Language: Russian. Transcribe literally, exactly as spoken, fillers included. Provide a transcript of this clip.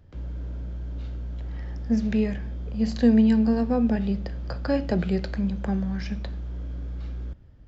сбер если у меня голова болит какая таблетка не поможет